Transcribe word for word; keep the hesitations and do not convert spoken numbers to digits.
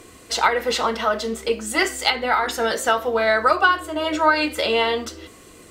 Artificial intelligence exists and there are some self-aware robots and androids and